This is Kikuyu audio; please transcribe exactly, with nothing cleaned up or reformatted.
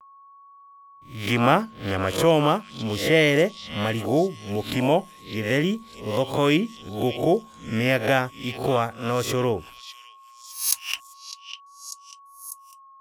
ngima, nyama choma, mucere, marigu, mukimo, githeri, thokoi, nguku, mĩanga, ikwa na ũcũrũ.